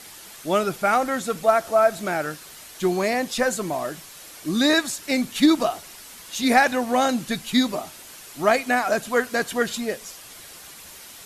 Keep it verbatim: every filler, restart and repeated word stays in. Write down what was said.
one of the founders of Black Lives Matter, Joanne Chesimard, lives in Cuba. She had to run to Cuba right now. That's where, that's where she is.